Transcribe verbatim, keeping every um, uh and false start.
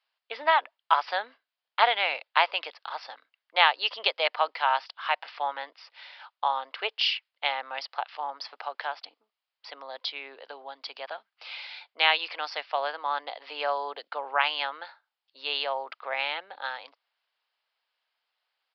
Isn't that awesome? I don't know. I think it's awesome. Now, you can get their podcast, High Performance, on Twitch and most platforms for podcasting, similar to the one together. Now, you can also follow them on the old Graham, ye old Graham, uh,